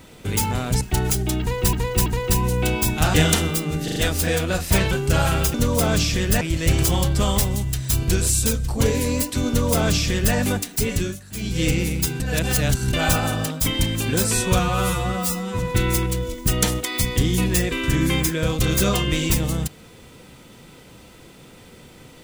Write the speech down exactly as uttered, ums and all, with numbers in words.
Viens, viens faire la fête à nos H L M. Il est grand temps de secouer tous nos H L M et de crier la terre le soir. Il n'est plus l'heure de dormir.